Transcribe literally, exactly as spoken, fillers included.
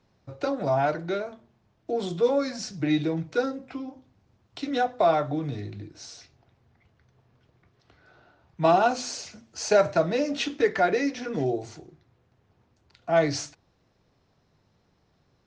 tão larga, os dois brilham tanto que me apago neles. Mas certamente pecarei de novo. A